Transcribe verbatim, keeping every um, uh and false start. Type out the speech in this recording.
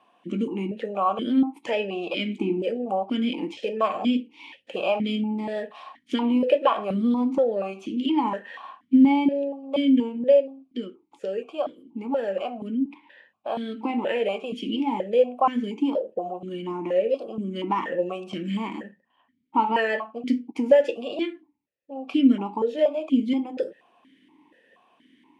cái đụng đến chúng nó nữa. Thay vì em tìm những mối quan hệ ở trên mạng ấy, thì em nên uh, giao lưu kết bạn nhiều hơn. Rồi chị nghĩ là nên nên nên được giới thiệu. Nếu mà em muốn uh, quen một ai đấy thì chị nghĩ là nên qua giới thiệu của một người nào đấy, ví dụ như một người bạn của mình chẳng hạn. Hoặc là thực, thực ra chị nghĩ nhá, khi mà nó có duyên ấy thì duyên nó tự